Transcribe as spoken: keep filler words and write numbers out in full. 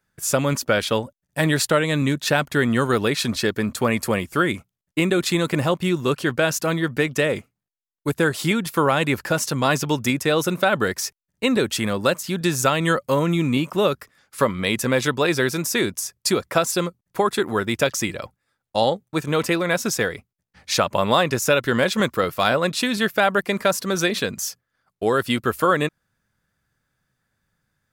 someone special, and you're starting a new chapter in your relationship in twenty twenty-three, Indochino can help you look your best on your big day. With their huge variety of customizable details and fabrics, Indochino lets you design your own unique look, from made-to-measure blazers and suits to a custom, portrait-worthy tuxedo, all with no tailor necessary. Shop online to set up your measurement profile and choose your fabric and customizations. Or if you prefer an